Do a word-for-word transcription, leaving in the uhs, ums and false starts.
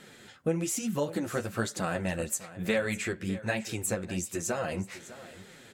When we see Vulcan for the first time and its very trippy nineteen seventies design,